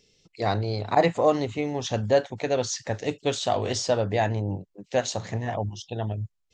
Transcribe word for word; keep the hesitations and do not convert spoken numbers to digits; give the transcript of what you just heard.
يعني عارف اه ان في مشادات وكده، بس كانت ايه القصة او ايه السبب يعني ان تحصل خناقة او مشكلة ما بينهم؟